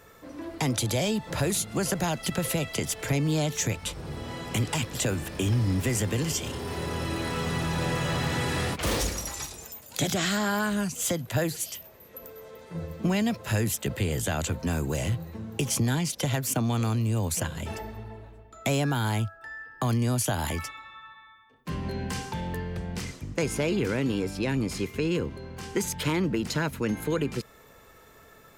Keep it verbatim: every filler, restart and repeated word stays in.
And today, Post was about to perfect its premier trick, an act of invisibility. Ta-da, said Post. When a post appears out of nowhere, it's nice to have someone on your side. A M I, on your side. They say you're only as young as you feel. This can be tough when forty percent